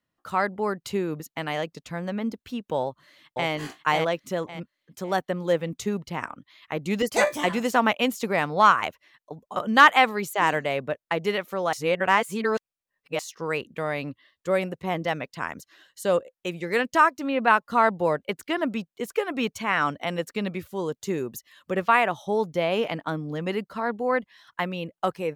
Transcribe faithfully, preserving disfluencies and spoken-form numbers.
cardboard tubes and I like to turn them into people and I like to and, to let them live in Tube Town. I do this Tube I do this on my Instagram live. Not every Saturday, but I did it for like straight during during the pandemic times. So if you're going to talk to me about cardboard, it's going to be it's going to be a town and it's going to be full of tubes. But if I had a whole day and unlimited cardboard, I mean, okay,